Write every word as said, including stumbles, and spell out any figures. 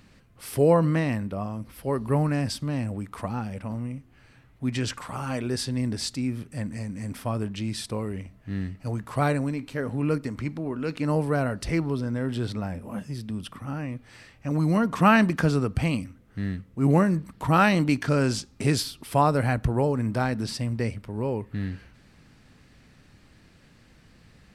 Four men, dog. Four grown-ass men. We cried, homie. We just cried listening to Steve and, and, and Father G's story. Mm. And we cried and we didn't care who looked. And people were looking over at our tables and they were just like, why are these dudes crying? And we weren't crying because of the pain. Mm. We weren't crying because his father had paroled and died the same day he paroled. Mm.